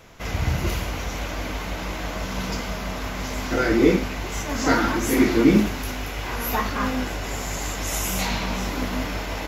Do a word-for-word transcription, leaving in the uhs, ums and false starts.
Lagi saham. Sige, tuloy. Saham.